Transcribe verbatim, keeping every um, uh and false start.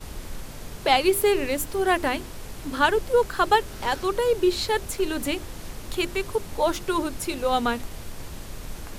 প্যারিসের রেস্তোরাঁটায় ভারতীয় খাবার এতটাই বিস্বাদ ছিল যে খেতে খুব কষ্ট হচ্ছিল আমার।